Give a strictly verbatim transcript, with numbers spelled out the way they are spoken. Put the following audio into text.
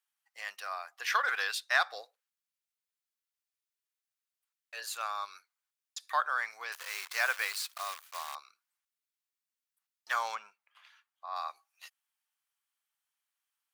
And uh, the short of it is, Apple is um, partnering with a database of um, known um,